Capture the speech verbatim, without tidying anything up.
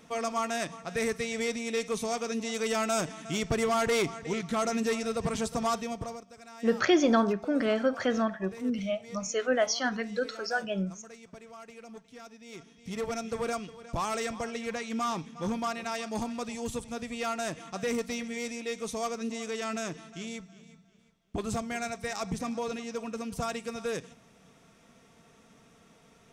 ാണ് അദ്ദേഹത്തെ ഈ വേദിയിലേക്ക് സ്വാഗതം ചെയ്യുകയാണ്. ഈ പരിപാടി ഉദ്ഘാടനം ചെയ്യുന്നത് പ്രശസ്ത മാധ്യമ പ്രവർത്തകനായ Le président du congrès représente le congrès dans ses relations avec d'autres organismes. നമ്മുടെ ഈ പരിപാടിയുടെ മുഖ്യാതിഥി തിരുവനന്തപുരം പാളയംപള്ളിയുടെ ഇമാം ബഹുമാനനായ മുഹമ്മദ് യൂസുഫ് നദവിയാണ്. അദ്ദേഹത്തെയും വേദിയിലേക്ക് സ്വാഗതം ചെയ്യുകയാണ്. ഈ പൊതുസമ്മേളനത്തെ അഭിസംബോധന ചെയ്തുകൊണ്ട് സംസാരിക്കുന്നത്